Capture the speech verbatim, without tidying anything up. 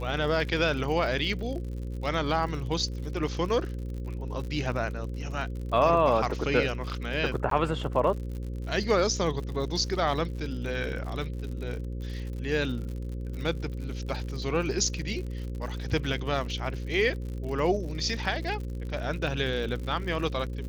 وانا بقى كده اللي هو قريبه، وانا اللي هعمل هوست ميدل اوف اونر ونقضيها بقى نقضيها بقى اه حرفيا خناقات. انت كنت حافظ الشفرات؟ ايوه يا اسطى، انا كنت بدوس كده علامه ال علامه ال اللي هي الماده اللي في تحت زرار الاسك دي، واروح كاتب لك بقى مش عارف ايه، ولو نسيت حاجه انده لابن عمي اقول له تعالى اكتب